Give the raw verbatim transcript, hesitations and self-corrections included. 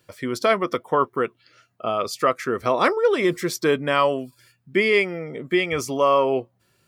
He was talking about the corporate uh, structure of hell. I'm really interested now, being being as low